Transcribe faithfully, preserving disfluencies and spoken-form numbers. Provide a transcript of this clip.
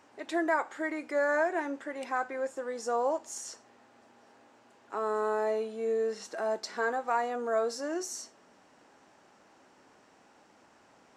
it turned out pretty good. I'm pretty happy with the results. I used a ton of I Am Roses.